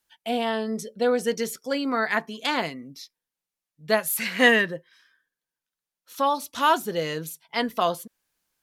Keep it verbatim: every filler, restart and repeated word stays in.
And there was a disclaimer at the end that said false positives and false